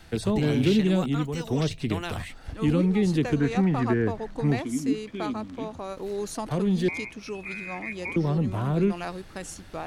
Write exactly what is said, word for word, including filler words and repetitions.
그래서 완전히 그냥 일본에 동화시키겠다. 이런 게 이제 그들 식민지대 바로 이제 하는 말을